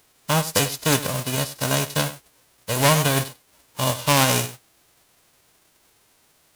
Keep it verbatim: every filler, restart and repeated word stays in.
As they stood on the escalator, they wondered how high